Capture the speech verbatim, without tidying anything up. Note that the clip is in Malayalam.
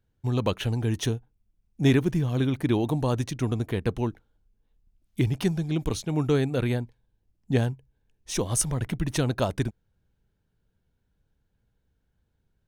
മുള്ള ഭക്ഷണം കഴിച്ച് നിരവധി ആളുകൾക്ക് രോഗം ബാധിച്ചിട്ടുണ്ടെന്ന് കേട്ടപ്പോൾ എനിക്ക് എന്തെങ്കിലും പ്രശ്നമുണ്ടോ എന്നറിയാൻ ഞാൻ ശ്വാസം അടക്കിപ്പിടിച്ചാണ് കാത്തിരുന്നത്.